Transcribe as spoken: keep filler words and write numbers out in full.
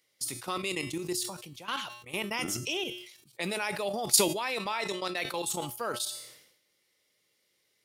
to come in and do this fucking job, man. That's mm-hmm. it. And then I go home. So why am I the one that goes home first?